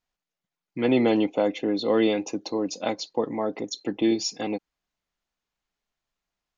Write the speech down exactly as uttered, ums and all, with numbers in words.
Many manufacturers oriented towards export markets produce and